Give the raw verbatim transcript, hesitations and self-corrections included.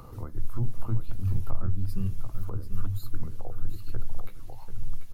Neue Blutbrücke in den Talwiesen, vor dem Fluss wird Baufälligkeit abgebrochen.